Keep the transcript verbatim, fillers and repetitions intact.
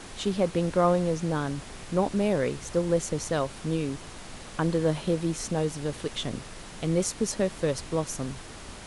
She had been growing as none, not Mary, still less herself, knew, under the heavy snows of affliction, and this was her first blossom.